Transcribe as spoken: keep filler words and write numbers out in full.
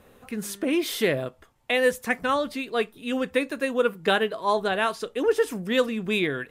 fucking spaceship. And it's technology, like, you would think that they would have gutted all that out. So it was just really weird.